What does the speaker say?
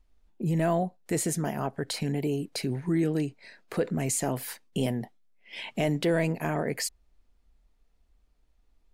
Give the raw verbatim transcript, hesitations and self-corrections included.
you know, this is my opportunity to really put myself in. And during our experience,